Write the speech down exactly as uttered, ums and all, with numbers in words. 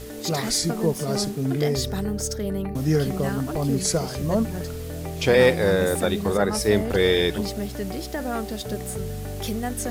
classico, classico inglese. Vuol dire, ricordo un po' Neil Simon. C'è eh, da ricordare sempre